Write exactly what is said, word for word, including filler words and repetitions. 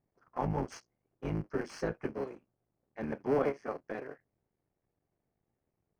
almost imperceptibly, and the boy felt better.